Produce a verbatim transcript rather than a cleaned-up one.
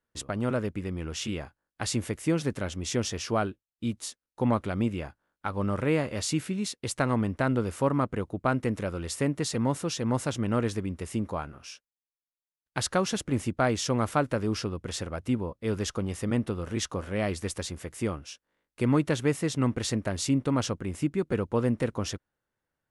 Española de Epidemioloxía, as infeccións de transmisión sexual, I T S, como a clamidia, a gonorrea e a sífilis están aumentando de forma preocupante entre adolescentes e mozos e mozas menores de vinte e cinco anos. As causas principais son a falta de uso do preservativo e o descoñecemento dos riscos reais destas infeccións, que moitas veces non presentan síntomas ao principio pero poden ter consecuencias